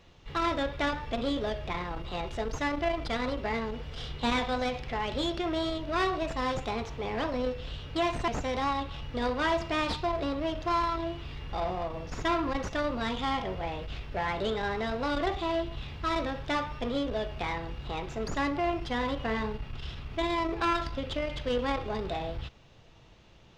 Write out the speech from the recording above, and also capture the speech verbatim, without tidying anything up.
I looked up and he looked down, handsome sunburned Johnny Brown. Have a lift, cried he to me, while his eyes danced merrily. Yes, sir, said I, no wise bashful in reply. Oh, someone stole my hat away, riding on a load of hay. I looked up and he looked down, handsome sunburned Johnny Brown. Then off to church we went one day.